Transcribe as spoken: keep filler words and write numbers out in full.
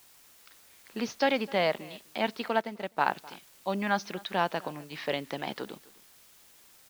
L'istoria di Terni è articolata in tre parti, ognuna strutturata con un differente metodo.